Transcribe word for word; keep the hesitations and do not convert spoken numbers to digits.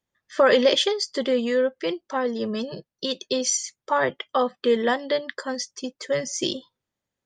For elections to the European Parliament, it is part of the London constituency.